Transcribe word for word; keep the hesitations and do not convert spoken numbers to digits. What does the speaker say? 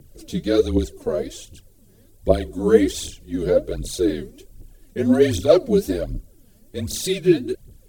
together with Christ. By grace you have been saved, and raised up with him, and seated